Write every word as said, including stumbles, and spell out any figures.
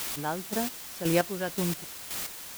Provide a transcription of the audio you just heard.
L'altre se li ha posat un tub.